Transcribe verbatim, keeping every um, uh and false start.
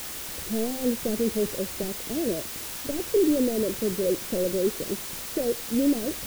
Palm Stacking Post or Stack on it. That's going to be a moment for great celebration. So you might